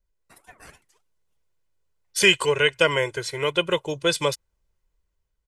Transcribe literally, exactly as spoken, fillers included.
Sí, correctamente. Si no te preocupes, más